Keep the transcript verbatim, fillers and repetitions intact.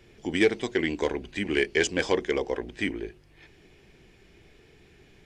Cubierto que lo incorruptible es mejor que lo corruptible.